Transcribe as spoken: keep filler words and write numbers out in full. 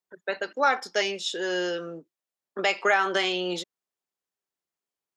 espetacular. Tu tens, hum, background em